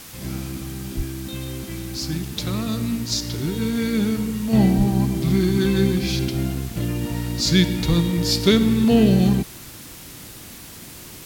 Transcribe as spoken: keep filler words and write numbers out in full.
Sie tanzt im Mondlicht, sie tanzt im Mond.